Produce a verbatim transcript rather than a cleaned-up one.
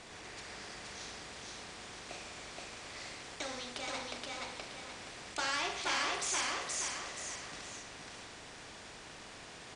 five, five taps.